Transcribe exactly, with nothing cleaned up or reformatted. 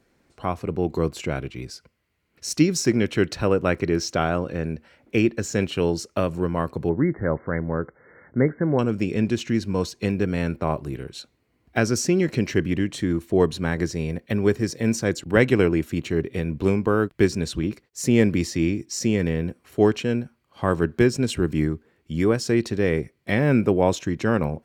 Profitable growth strategies. Steve's signature Tell It Like It Is style and eight essentials of remarkable retail framework makes him one of the industry's most in-demand thought leaders. As a senior contributor to Forbes magazine and with his insights regularly featured in Bloomberg, Businessweek, C N B C, C N N, Fortune, Harvard Business Review, U S A Today, and The Wall Street Journal,